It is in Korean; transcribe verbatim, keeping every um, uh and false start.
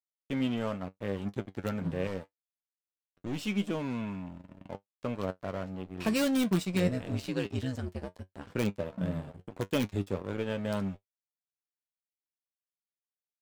시민 의원 앞에 인터뷰 들었는데 의식이 좀 없던 것 같다라는 얘기를. 박 의원님 보시기에는 네. 의식을 잃은 상태 같았다. 그러니까요. 네. 좀 걱정이 되죠. 왜 그러냐면